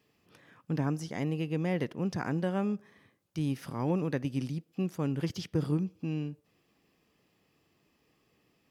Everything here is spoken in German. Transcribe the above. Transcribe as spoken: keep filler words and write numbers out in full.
Und da haben sich einige gemeldet, unter anderem die Frauen oder die Geliebten von richtig berühmten